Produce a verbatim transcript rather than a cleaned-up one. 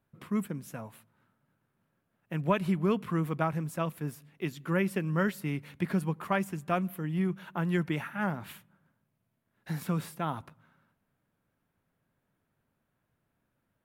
prove himself. And what he will prove about himself is, is grace and mercy, because what Christ has done for you on your behalf. And so stop.